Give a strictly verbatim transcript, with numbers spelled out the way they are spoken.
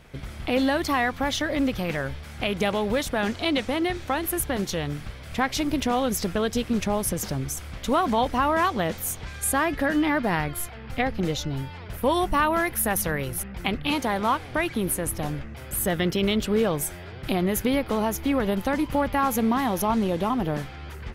a low tire pressure indicator, a double wishbone independent front suspension, traction control and stability control systems, twelve volt power outlets, side curtain airbags, air conditioning, full power accessories, an anti-lock braking system, seventeen inch wheels, and this vehicle has fewer than thirty-four thousand miles on the odometer.